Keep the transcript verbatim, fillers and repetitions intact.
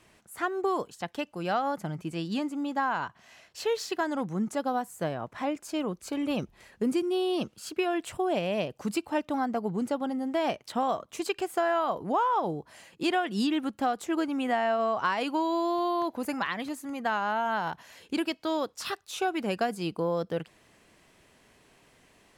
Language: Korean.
삼 부 시작했고요. 저는 디제이 이은지입니다. 실시간으로 문자가 왔어요. 팔칠오칠 님. 은지님, 십이월 초에 구직 활동한다고 문자 보냈는데 저 취직했어요. 와우! 일월 이일부터 출근입니다요. 아이고, 고생 많으셨습니다. 이렇게 또 착 취업이 돼가지고 또 이렇게